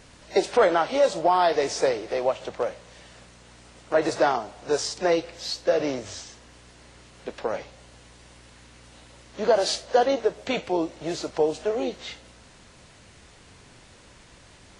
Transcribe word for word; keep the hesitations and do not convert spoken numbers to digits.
is pray. Now, here's why they say they watch to pray. Write this down. The snake studies the prey. You got to study the people you're supposed to reach.